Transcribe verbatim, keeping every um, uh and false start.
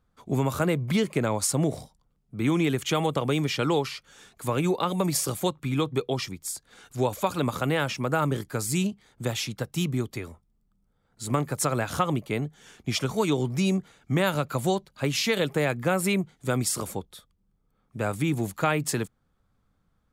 ובמחנה בירקנאו הסמוך. ביוני אלף תשע מאות ארבעים ושלוש כבר היו ארבע משרפות פעילות באושוויץ, והוא הפך למחנה ההשמדה המרכזי והשיטתי ביותר. זמן קצר לאחר מכן נשלחו היורדים מהרכבות הישר אל תאי הגזים והמשרפות. באביב ובקיץ אלף